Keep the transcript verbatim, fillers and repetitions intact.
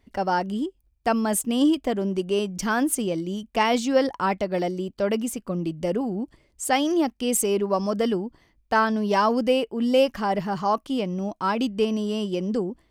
ವಾಗಿ ತಮ್ಮ ಸ್ನೇಹಿತರೊಂದಿಗೆ ಝಾನ್ಸಿಯಲ್ಲಿ ಕ್ಯಾಸುಯಲ್ ಆಟಗಳಲ್ಲಿ ತೊಡಗಿಸಿಕೊಂಡಿದ್ದರೂ, ಸೈನ್ಯಕ್ಕೆ ಸೇರುವ ಮೊದಲು ತಾನು ಯಾವುದೇ ಉಲ್ಲೇಖಾರ್ಹ ಹಾಕಿಯನ್ನು ಆಡಿದ್ದೇನೆಯೇ ಎಂದು